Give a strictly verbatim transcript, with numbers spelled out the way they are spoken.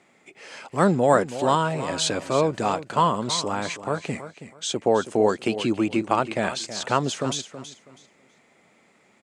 Learn more at fly s f o dot com slash parking. Support for K Q E D podcasts comes from